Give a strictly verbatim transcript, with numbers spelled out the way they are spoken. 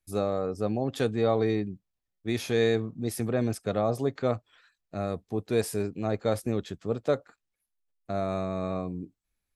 za, za momčadi, ali više je, mislim, vremenska razlika. Uh, putuje se najkasnije u četvrtak. Uh,